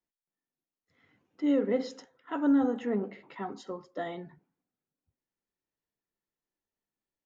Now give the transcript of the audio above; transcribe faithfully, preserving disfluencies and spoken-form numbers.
“Dearest, have another drink,” counselled Dane.